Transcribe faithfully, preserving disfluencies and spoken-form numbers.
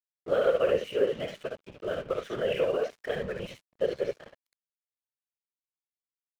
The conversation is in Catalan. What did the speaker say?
La reparació és més factible en persones joves que en banyistes desgastats.